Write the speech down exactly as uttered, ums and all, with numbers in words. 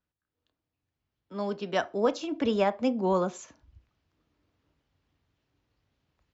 но у тебя очень приятный голос